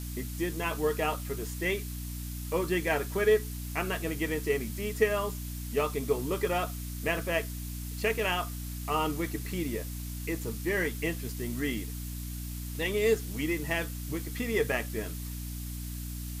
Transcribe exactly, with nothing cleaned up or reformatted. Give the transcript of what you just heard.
It did not work out for the state. O J got acquitted. I'm not going to get into any details. Y'all can go look it up. Matter of fact, check it out on Wikipedia. It's a very interesting read. Thing is, we didn't have Wikipedia back then.